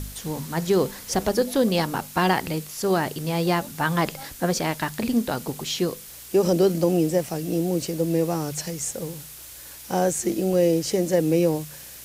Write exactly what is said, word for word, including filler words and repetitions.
Chu maju sapazutsu ni ama para leitsua inyaya bangal baba sha ka kling to agukushu 有很多的农民在防疫目前都没有办法采收啊是因为现在没有